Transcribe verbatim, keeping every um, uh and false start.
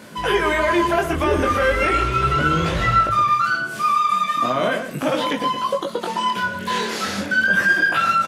We already pressed the button, perfect. Alright. Okay.